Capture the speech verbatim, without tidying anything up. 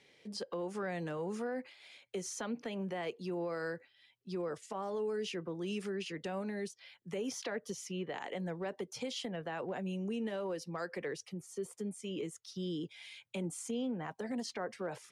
over and over is something that your your followers, your believers, your donors, they start to see that. And the repetition of that, I mean, we know as marketers, consistency is key. And seeing that, they're going to start to reflect